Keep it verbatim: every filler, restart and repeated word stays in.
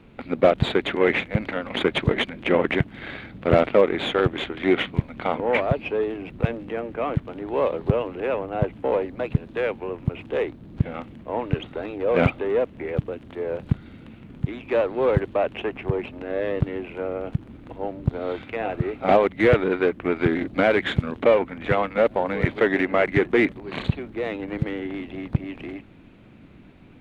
about the situation, internal situation in Georgia, but I thought his service was useful in the Congress. Oh, I'd say he's a splendid young congressman. He was. Well, he's a hell of a nice boy. He's making a terrible of a mistake yeah. on this thing. He ought yeah. to stay up here, but uh, he's got worried about the situation there in his uh, home uh, county. I would gather that with the Maddox and the Republicans joining up on him, he figured he might get beat. With the two ganging him, he'd, he'd, he'd, he'd